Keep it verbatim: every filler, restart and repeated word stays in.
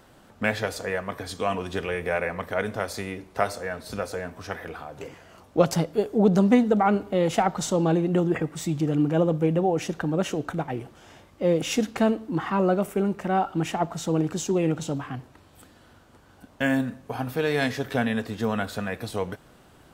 meeshaas ayaa markaas go'aan wada jir laga gaaray marka arintaasi taas ayaan sidaas ayaan ku sharxi lahaa wata ugu dambeyn dabcan shacabka Soomaaliyeed indhoodu waxay ku sii jeedaan magaalada Baydhabo oo shirka madasha uu ka dhacayo shirkan maxaa laga filan karaa ama shacabka Soomaaliyeed ka sugayaan inay ka soo baxaan een waxaan filayaa in shirkan natiijo wanaagsan ay ka soo